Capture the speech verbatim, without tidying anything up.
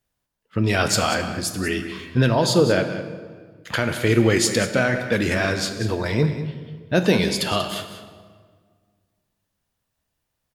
from the outside, his three. And then also that kind of fadeaway step back that he has in the lane. That thing is tough.